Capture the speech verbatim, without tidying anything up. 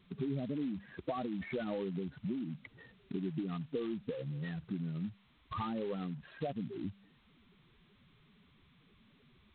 If we have any spotty shower this week, it would be on Thursday in the afternoon, high around seventy.